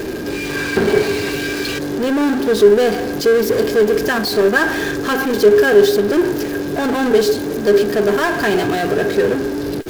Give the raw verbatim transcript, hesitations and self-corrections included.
Limon tuzu ve cevizi ekledikten sonra hafifçe karıştırdım. on on beş dakika daha kaynamaya bırakıyorum.